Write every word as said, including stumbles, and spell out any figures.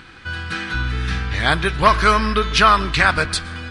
And it welcomed John Cabot